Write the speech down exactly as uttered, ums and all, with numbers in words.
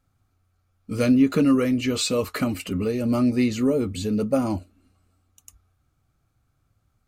Then you can arrange yourself comfortably among these robes in the bow.